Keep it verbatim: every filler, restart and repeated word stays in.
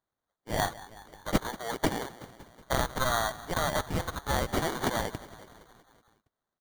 Yeah, yeah, I'm on board too. And, uh, you know, at the end of the day, it is like,